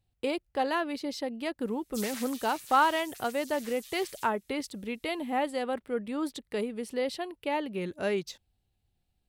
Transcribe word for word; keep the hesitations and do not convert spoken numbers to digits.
एक कला विशेषज्ञक रूपमे हुनका 'फार एंड अवे द greatest artist Britain has ever produced' कहि विश्लेषण कयल गेल अछि।